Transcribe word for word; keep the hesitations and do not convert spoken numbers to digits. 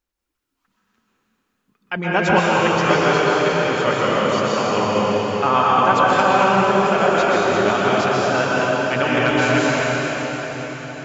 I mean, that's one of the things that I sorry, uh, that's one of the things that I was curious about. I know we do